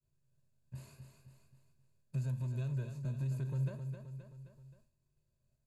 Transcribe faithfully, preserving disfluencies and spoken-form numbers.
Pues en Fundiantes, ¿no te diste cuenta?